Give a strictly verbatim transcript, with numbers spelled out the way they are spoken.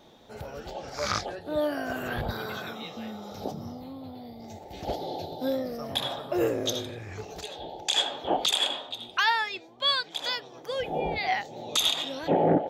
Ай, батакує!